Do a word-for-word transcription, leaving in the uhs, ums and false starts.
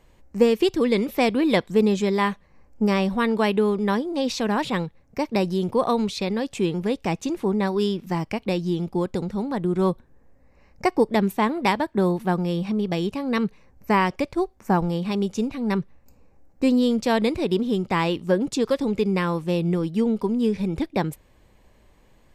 Về phía thủ lĩnh phe đối lập Venezuela, ngài Juan Guaido nói ngay sau đó rằng các đại diện của ông sẽ nói chuyện với cả chính phủ Na Uy và các đại diện của Tổng thống Maduro. Các cuộc đàm phán đã bắt đầu vào ngày hai mươi bảy tháng năm và kết thúc vào ngày hai mươi chín tháng năm. Tuy nhiên, cho đến thời điểm hiện tại vẫn chưa có thông tin nào về nội dung cũng như hình thức đàm phán.